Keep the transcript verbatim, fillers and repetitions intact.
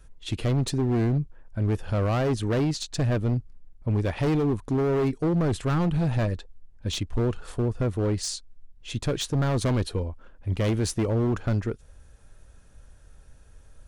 She came into the room, and with her eyes raised to heaven, and with a halo of glory almost round her head, as she poured forth her voice, she touched the mousometer and gave us the old hundredth.